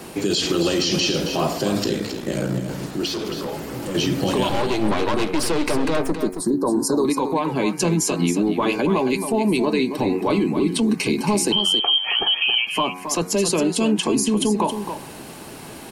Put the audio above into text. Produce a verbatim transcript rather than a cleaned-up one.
this relationship authentic and reciprocal, as you point out. 我認為我哋必須更加積極主動，使到呢個關係真實而互惠。喺貿易方面，我哋同委員會中的其他成法實際上將取消中國